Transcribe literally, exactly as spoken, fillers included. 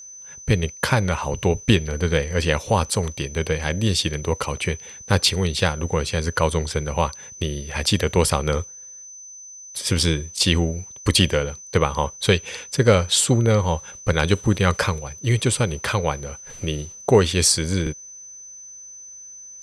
被你看了好多遍了，对不对？而且还画重点，对不对？还练习很多考卷。那请问一下，如果现在是高中生的话，你还记得多少呢？是不是几乎不记得了，对吧？所以这个书呢本来就不一定要看完，因为就算你看完了，你过一些时日